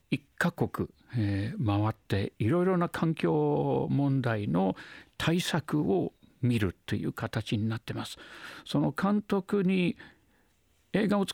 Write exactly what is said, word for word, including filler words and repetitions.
いっかこく、えー、回っていろいろな環境問題の対策を見るという形になってます。その監督に映画を作